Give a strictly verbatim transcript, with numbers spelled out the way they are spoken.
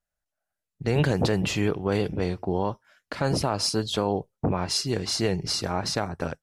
林肯镇区为美国堪萨斯州马歇尔县辖下的